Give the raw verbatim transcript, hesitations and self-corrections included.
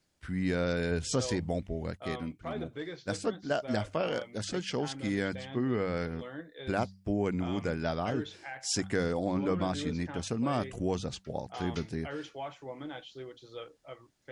Puis euh, ça, c'est bon pour euh, Cayden Primo. La seule, la, l'affaire, la seule chose qui est un petit peu euh, plate pour le niveau de Laval, c'est qu'on l'a mentionné, tu as seulement trois espoirs. Tu sais,